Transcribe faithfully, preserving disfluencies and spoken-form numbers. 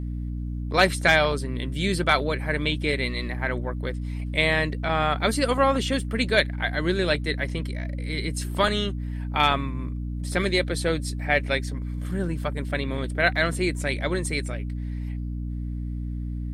lifestyles and, and views about what how to make it and, and how to work with. And uh, I would say overall the show's pretty good. I, I really liked it. I think it's funny. Um, some of the episodes had like some really fucking funny moments, but I, I don't say it's like I wouldn't say it's like